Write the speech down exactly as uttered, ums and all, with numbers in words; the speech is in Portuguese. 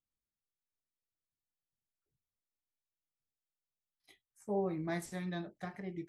Foi, mas eu ainda, tu acredita